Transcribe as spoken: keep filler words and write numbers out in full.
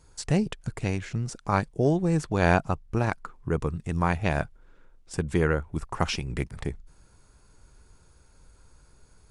"State occasions I always wear a black ribbon in my hair," said Vera with crushing dignity.